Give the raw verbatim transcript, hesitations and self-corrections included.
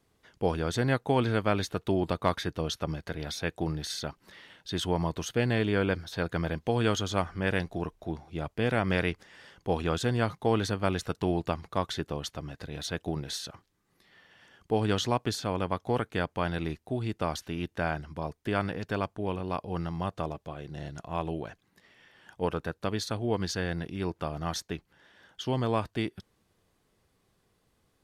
Pohjoisen ja koillisen välistä tuulta kaksitoista metriä sekunnissa. Siis huomautus veneilijöille: Selkämeren pohjoisosa, Merenkurkku ja Perämeri. Pohjoisen ja koillisen välistä tuulta kaksitoista metriä sekunnissa. Pohjois-Lapissa oleva korkeapaine liikkuu hitaasti itään. Baltian eteläpuolella on matalapaineen alue. Odotettavissa huomiseen iltaan asti. Suomenlahti